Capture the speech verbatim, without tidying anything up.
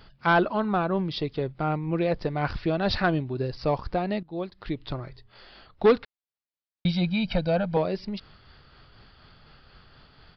الان معلوم میشه که مأموریت مخفیانش همین بوده، ساختن گولد کریپتونایت. گولد ویژگی که داره باعث میشه